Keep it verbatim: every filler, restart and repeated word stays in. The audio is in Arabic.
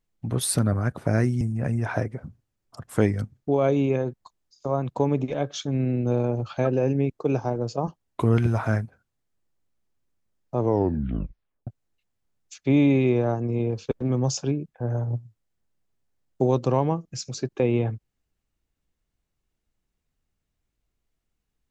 بص انا معاك في اي اي حاجه حرفيا. واي، سواء كوميدي اكشن آه، خيال علمي، كل حاجة صح. كل حاجه. طب في يعني فيلم مصري آه، هو دراما اسمه ست ايام.